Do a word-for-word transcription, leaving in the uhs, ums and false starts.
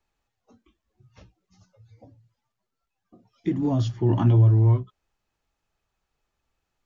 It was for underwater work.